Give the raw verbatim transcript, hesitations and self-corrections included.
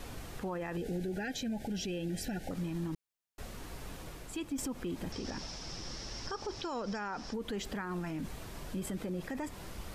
pojavi u drugačijem okruženju svakodnevnom. Sjeti se upitati ga, kako to da putuješ tramvajem? Nisam te nikada